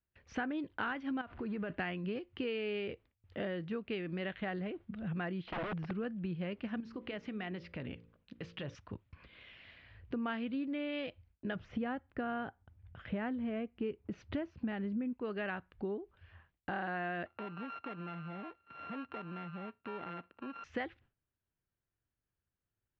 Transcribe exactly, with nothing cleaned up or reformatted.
سامعین، آج ہم آپ کو یہ بتائیں گے کہ جو کہ میرا خیال ہے ہماری شاید ضرورت بھی ہے کہ ہم اس کو کیسے مینج کریں اسٹریس کو۔ تو ماہرین نفسیات کا خیال ہے کہ اسٹریس مینجمنٹ کو اگر آپ کو ایڈریس کرنا ہے، حل کرنا ہے، تو آپ کو سیلف